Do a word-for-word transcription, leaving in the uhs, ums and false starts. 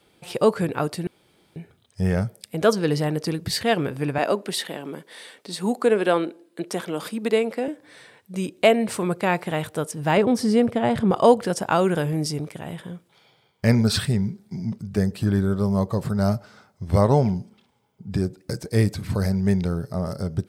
ook hun autonomie. Ja. En dat willen zij natuurlijk beschermen, willen wij ook beschermen. Dus hoe kunnen we dan een technologie bedenken die en voor elkaar krijgt dat wij onze zin krijgen, maar ook dat de ouderen hun zin krijgen? En misschien denken jullie er dan ook over na waarom dit, het eten voor hen minder uh,